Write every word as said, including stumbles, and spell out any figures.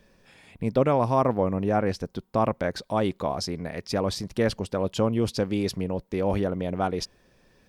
niin todella harvoin on järjestetty tarpeeksi aikaa sinne, että siellä olisi sitten keskustellut, että se on just se viisi minuuttia ohjelmien välissä.